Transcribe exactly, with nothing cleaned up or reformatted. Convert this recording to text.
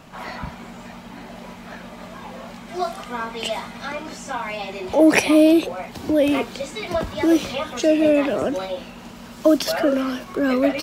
Look, Robbie, I'm sorry I didn't have okay. Wait. I just didn't want the other campers to think I was late. Oh, it's turned on, bro.